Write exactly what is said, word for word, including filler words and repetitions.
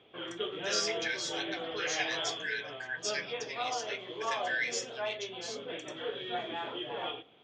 This suggests that the Persian and Cypriot occurred simultaneously within various lineages.